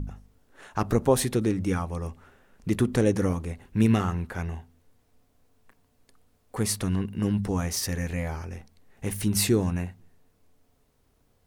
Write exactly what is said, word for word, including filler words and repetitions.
A proposito del diavolo, di tutte le droghe, mi mancano. Questo non, non può essere reale. È finzione?